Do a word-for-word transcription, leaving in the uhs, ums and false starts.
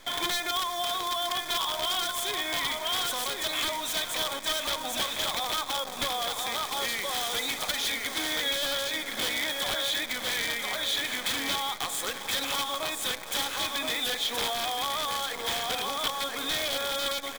من والله رفع راسي صارت الحوزة كربلة ومرجعها عباسي بيتعشق بيك بيتعشق بيك ما أصدق نظرتك تاخذني الأشواق الهبوط بليل